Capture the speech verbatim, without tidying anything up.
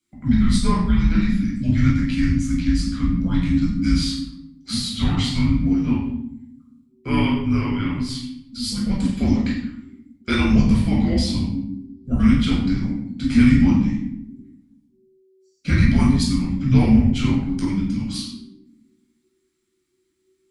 I mean, there's not really anything. Looking at the kids, the kids couldn't break into this store, stuff like that. Uh, no, it was just like, what the fuck? And um, what the fuck also? We're gonna jump down to Kenny Bundy. Kenny Bundy's done a phenomenal job with Thunderdogs.